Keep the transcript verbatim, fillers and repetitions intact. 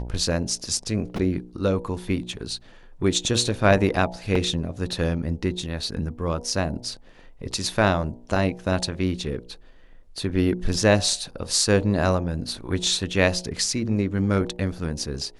presents distinctly local features which justify the application of the term indigenous in the broad sense. It is found, like that of Egypt, to be possessed of certain elements which suggest exceedingly remote influences